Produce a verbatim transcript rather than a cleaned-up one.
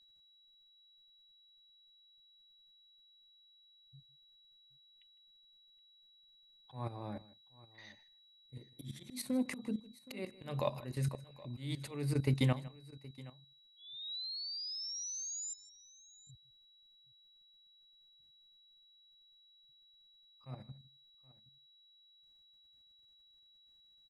はいはい。え、イギリスの曲って、なんかあれですか、ビートルズ的な。はい。